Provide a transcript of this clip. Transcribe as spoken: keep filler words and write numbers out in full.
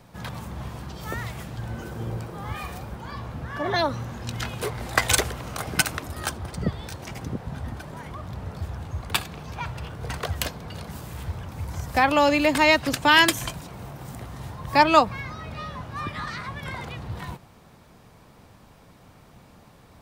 Come nào. Carlos, dile hi a tus fans. Carlos.